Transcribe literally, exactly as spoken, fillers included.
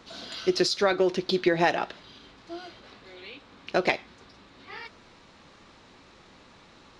It's a struggle to keep your head up. Okay.